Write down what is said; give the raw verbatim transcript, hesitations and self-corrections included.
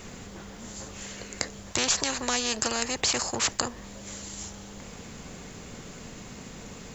песня в моей голове психушка